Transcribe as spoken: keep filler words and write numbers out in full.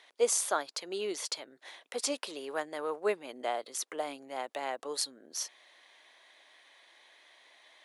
This sight amused him, particularly when there were women there displaying their bare bosoms.